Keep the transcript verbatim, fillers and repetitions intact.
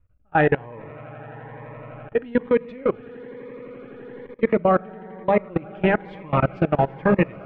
Idaho. Maybe you could too. You could mark likely camp spots and alternatives.